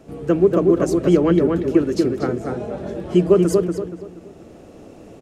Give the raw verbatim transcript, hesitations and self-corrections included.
The motor motor spear wanted to kill the chimpanzee. He got the